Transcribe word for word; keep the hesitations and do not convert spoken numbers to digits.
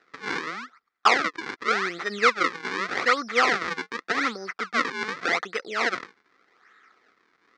All of the streams and rivers were so dry, animals could use there to get water.